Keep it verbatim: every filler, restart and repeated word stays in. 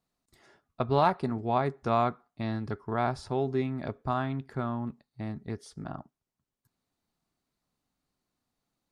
A black and white dog in the grass holding a pine cone in its mouth.